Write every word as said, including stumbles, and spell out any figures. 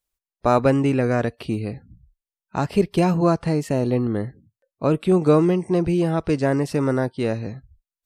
पाबंदी लगा रखी है। आखिर क्या हुआ था इस आइलैंड में और क्यों गवर्नमेंट ने भी यहाँ पे जाने से मना किया है?